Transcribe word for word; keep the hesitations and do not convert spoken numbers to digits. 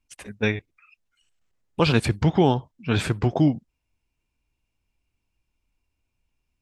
C'était dingue. Moi, j'en ai fait beaucoup, hein. J'en ai fait beaucoup.